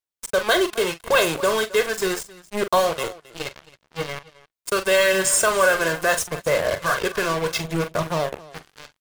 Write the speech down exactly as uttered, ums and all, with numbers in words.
So money can equate. The only difference is you own it. Yeah. Yeah. So there's somewhat of an investment there, depending on what you do at the home.